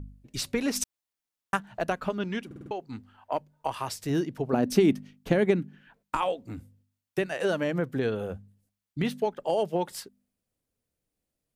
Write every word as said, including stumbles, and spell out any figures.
i spillestil er, at der er kommet nyt våben op og har steget i popularitet. Kerrigan Augen, den er eddermame blevet misbrugt, overbrugt.